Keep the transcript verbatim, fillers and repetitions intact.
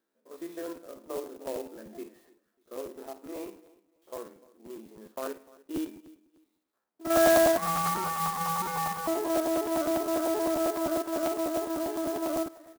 position above the ball like this. So you have me, sorry, me in five, E.